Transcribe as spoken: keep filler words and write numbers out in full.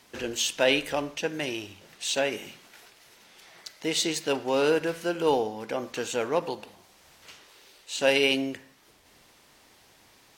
and spake unto me, saying, This is the word of the Lord unto Zerubbabel, saying,